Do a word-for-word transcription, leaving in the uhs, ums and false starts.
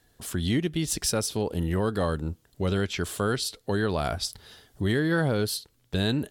For you to be successful in your garden, whether it's your first or your last. We are your hosts, Ben